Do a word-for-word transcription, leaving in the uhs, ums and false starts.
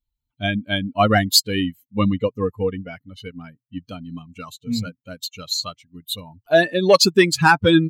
And and I rang Steve when we got the recording back, and I said, mate, you've done your mum justice. Mm. That That's just such a good song. And, and lots of things happen.